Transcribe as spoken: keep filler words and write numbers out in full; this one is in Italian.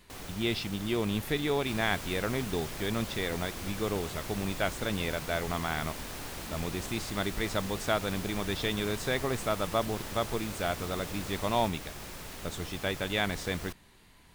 I dieci milioni inferiori nati erano il doppio e non c'era una vigorosa comunità straniera a dare una mano. La modestissima ripresa abbozzata nel primo decennio del secolo è stata vapor- vaporizzata dalla crisi economica. La società italiana è sempre